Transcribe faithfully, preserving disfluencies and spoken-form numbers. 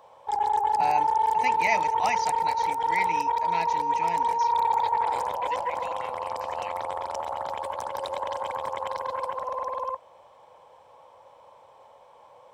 Um, I think, yeah, with ice I can actually really imagine enjoying this.